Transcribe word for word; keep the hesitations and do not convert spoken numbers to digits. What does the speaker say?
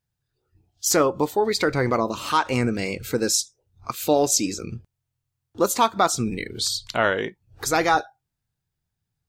So, before we start talking about all the hot anime for this fall season, let's talk about some news. All right. Because I got